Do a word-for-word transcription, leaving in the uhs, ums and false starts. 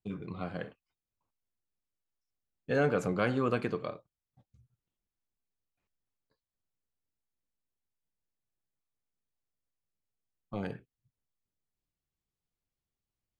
うん、はいはい。え、なんかその概要だけとか、はい。